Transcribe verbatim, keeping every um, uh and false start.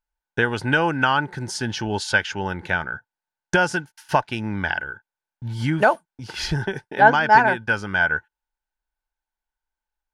There was no non-consensual sexual encounter. Doesn't fucking matter. You Nope. in my matter. opinion, it doesn't matter.